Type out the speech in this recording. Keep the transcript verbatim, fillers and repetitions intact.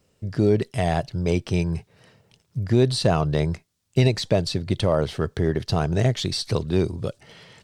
good at making good sounding, inexpensive guitars for a period of time. And they actually still do, but